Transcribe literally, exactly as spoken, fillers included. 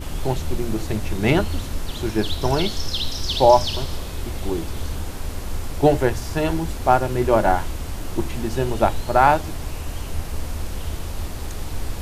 construindo sentimentos, sugestões, formas e coisas. Conversemos para melhorar. Utilizemos a frase